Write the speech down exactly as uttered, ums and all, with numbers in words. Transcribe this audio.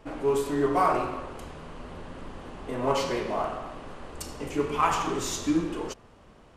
goes through your body in one straight line. If your posture is stooped or